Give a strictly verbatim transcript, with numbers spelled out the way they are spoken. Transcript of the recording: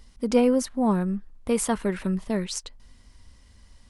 The day was warm, they suffered from thirst.